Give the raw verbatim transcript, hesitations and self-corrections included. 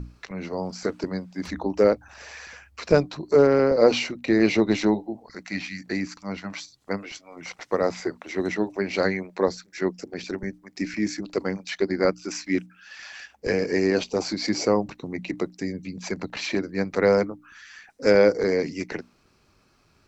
que nos vão certamente dificultar. Portanto, uh, acho que é jogo a jogo, aqui é isso que nós vamos, vamos nos preparar sempre. Jogo a jogo, vem já em um próximo jogo também extremamente muito difícil, também um dos candidatos a subir é, é esta associação, porque é uma equipa que tem vindo sempre a crescer de ano para ano, uh, uh, e acredito